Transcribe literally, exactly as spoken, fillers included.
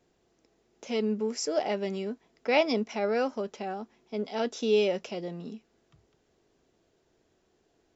Tembusu Avenue Grand Imperial Hotel and L T A Academy